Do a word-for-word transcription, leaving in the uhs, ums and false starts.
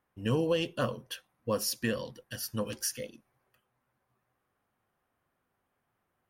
"No Way Out" was billed as "No Escape".